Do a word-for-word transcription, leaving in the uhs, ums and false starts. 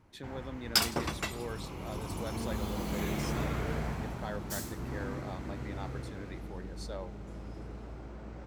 with them, you know, maybe explore uh, this website a little bit and see if chiropractic care uh, might be an opportunity for you. So